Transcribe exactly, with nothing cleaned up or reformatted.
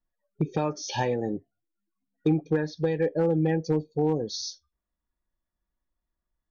He felt silent, impressed by their elemental force.